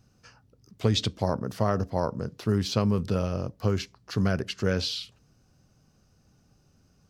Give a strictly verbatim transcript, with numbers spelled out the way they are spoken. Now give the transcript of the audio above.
police department, fire department, through some of the post-traumatic stress